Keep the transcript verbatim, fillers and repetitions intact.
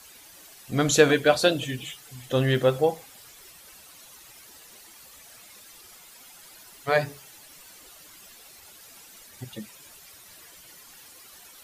Même s'il y avait personne, tu tu- tu t'ennuyais pas trop? Ouais. Ok.